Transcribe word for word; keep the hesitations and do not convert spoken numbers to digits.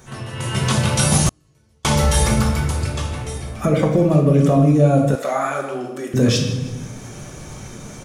الحكومة البريطانية تتعهد بتشديد